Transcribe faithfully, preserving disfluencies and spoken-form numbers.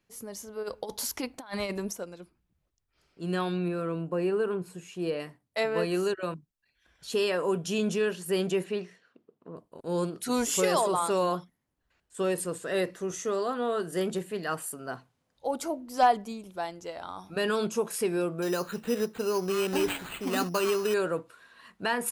Sınırsız böyle otuz kırk tane yedim sanırım. İnanmıyorum. Bayılırım sushi'ye. Evet. Bayılırım. Şey o ginger, zencefil, o o Turşu soya olan mı? sosu, soya sosu. Evet, turşu olan o zencefil aslında. O çok güzel değil bence ya. Ben onu çok seviyorum. Böyle hıtır hıtır onu yemeye sushi'yle bayılıyorum. Ben